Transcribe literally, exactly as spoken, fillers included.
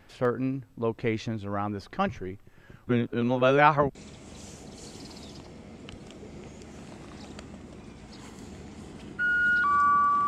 certain locations around this country.